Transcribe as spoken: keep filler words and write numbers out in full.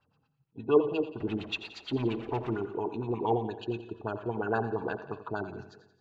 You don't have to be rich, extremely popular, or even own a cake to transform a random act of kindness.